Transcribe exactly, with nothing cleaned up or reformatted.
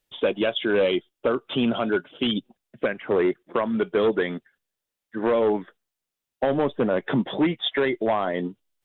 said yesterday, thirteen hundred feet essentially from the building, drove almost in a complete straight line